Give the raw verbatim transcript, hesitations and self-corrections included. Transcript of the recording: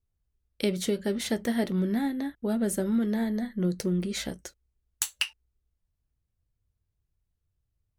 Ebicweka bishatu ahari munaana waabazamu munaana nootunga ishatu.